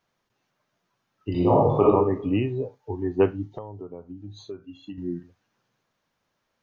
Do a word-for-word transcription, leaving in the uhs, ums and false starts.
Il entre dans l'église où les habitants de la ville se dissimulent.